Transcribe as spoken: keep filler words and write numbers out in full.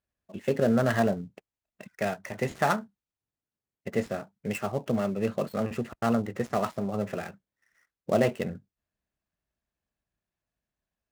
الفكرة إن أنا هالاند ك كتسعة كتسعة مش هاحطه مع امبابي خالص، أنا باشوف هالاند تسعة وأحسن مهاجم في العالم، ولكن